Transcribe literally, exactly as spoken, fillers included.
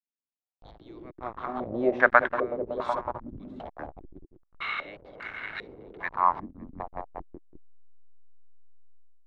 Il y aura pas un échappatoire possible et qui est un